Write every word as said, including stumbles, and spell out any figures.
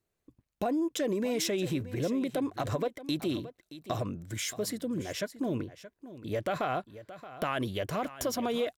पञ्च निमेषैः विलम्बितम् अभवत् इति अहं विश्वसितुं न शक्नोमि, यतः तानि यथार्थसमये